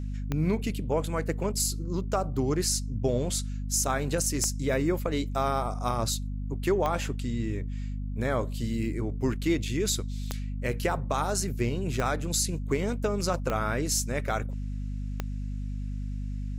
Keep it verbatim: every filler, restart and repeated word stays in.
No kickbox, no Muay Thai, quantos lutadores bons saem de Assis? E aí eu falei, a, a, o que eu acho que, né, o, que, o porquê disso é que a base vem já de uns cinquenta anos atrás, né, cara?